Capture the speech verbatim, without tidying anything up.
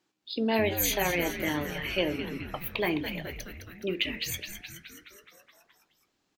He married Sarah Delia Hillman of Plainfield, New Jersey.